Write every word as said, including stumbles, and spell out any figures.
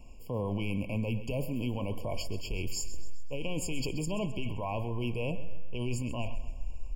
for a win, and they definitely want to crush the Chiefs. They don't see each other. There's not a big rivalry there. There isn't like